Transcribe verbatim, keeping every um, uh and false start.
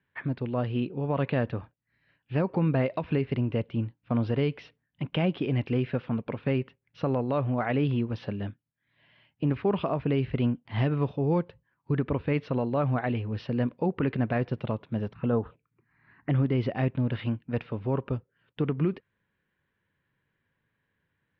rahmatullahi wa barakatuh. Welkom bij aflevering dertien van onze reeks Een kijkje in het leven van de profeet sallallahu alayhi wasallam. In de vorige aflevering hebben we gehoord hoe de profeet sallallahu alayhi wasallam openlijk naar buiten trad met het geloof. En hoe deze uitnodiging werd verworpen door de bloed